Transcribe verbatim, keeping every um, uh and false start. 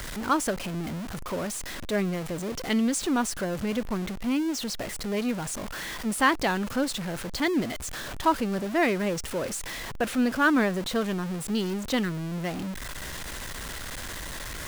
also came in, of course, during their visit, and Mister Musgrove made a point of paying his respects to Lady Russell, and sat down close to her for ten minutes, talking with a very raised voice, but from the clamour of the children on his knees, generally in vain.